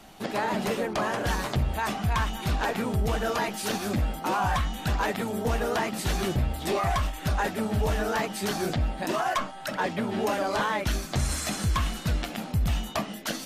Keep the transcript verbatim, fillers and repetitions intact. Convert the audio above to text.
Jangan marah, haha. I do what I like to do. I, I do what I like to do. Yeah, I do what I like to do. What? I do what I like.